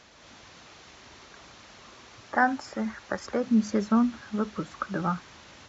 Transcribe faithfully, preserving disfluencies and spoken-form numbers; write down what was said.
танцы последний сезон выпуск два